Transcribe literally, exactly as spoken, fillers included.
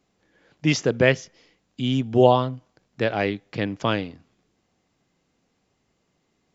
This is the best Yi Bua that I can find